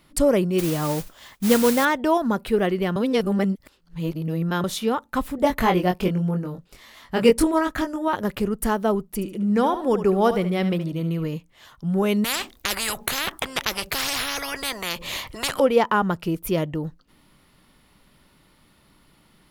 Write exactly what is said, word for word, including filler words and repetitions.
itũũra-inĩ rĩao. Nyamũ na andũ makĩũra rĩrĩa mamenyaga mahĩri-inĩ ma ũcio, kabunda karĩ gakenu mũno. Gagĩtumũra kanua gakĩruta thauti, no mũndũ wothe nĩamenyire nĩwe. Mwene agĩũka na agĩkahe haro nene nĩ ũrĩa amakĩtie andũ.